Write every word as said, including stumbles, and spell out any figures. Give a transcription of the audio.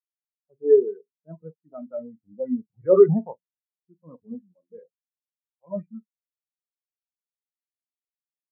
사실 샌프레스코 단장이 굉장히 배려를 해서 휴스턴을 보내준 건데 저는 휴